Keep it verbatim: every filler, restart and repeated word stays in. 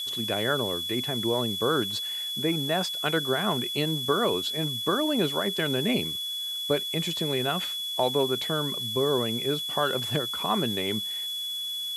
mostly diurnal or daytime-dwelling birds, they nest underground in burrows, and burrowing is right there in the name. But interestingly enough, although the term burrowing is part of their common name,